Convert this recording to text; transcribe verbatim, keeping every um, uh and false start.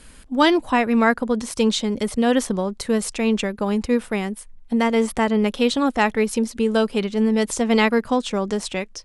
One quite remarkable distinction is noticeable to a stranger going through France, and that is that an occasional factory seems to be located in the midst of an agricultural district.